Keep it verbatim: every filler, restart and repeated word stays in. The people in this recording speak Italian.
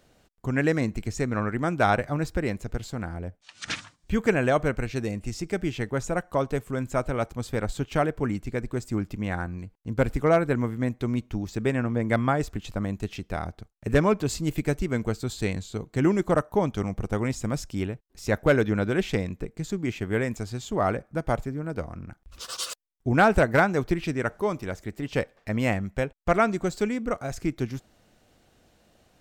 con elementi che sembrano rimandare a un'esperienza personale. Più che nelle opere precedenti, si capisce che questa raccolta è influenzata dall'atmosfera sociale e politica di questi ultimi anni, in particolare del movimento Me Too, sebbene non venga mai esplicitamente citato. Ed è molto significativo in questo senso che l'unico racconto con un protagonista maschile sia quello di un adolescente che subisce violenza sessuale da parte di una donna. Un'altra grande autrice di racconti, la scrittrice Amy Hempel, parlando di questo libro ha scritto giustamente